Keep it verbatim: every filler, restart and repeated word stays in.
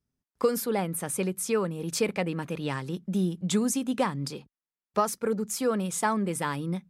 Consulenza, selezione e ricerca dei materiali di Giusy Di Gangi. Post-produzione e sound design